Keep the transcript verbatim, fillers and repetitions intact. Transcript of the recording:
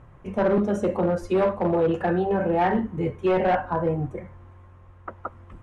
Esta ruta se conoció como el Camino Real de Tierra Adentro.